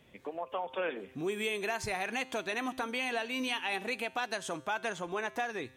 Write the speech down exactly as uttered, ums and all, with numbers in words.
¿Y cómo están ustedes? Muy bien, gracias. Ernesto, tenemos también en la línea a Enrique Patterson. Patterson, buenas tardes.